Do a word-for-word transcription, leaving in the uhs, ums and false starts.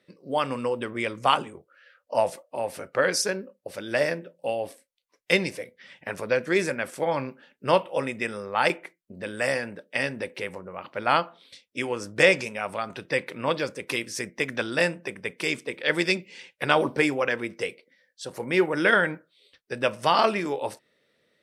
want to know the real value of, of a person, of a land, of anything. And for that reason, Ephron not only didn't like the land and the cave of the Machpelah, he was begging Avram to take not just the cave, say, take the land, take the cave, take everything, and I will pay you whatever it takes. So for me, we learn that the value of